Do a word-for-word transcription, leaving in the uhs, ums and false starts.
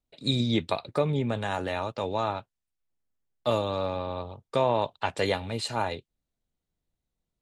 อียิปต์อะก็มีมานานแล้วแต่ว่าเออก็อาจจะยังไม่ใช่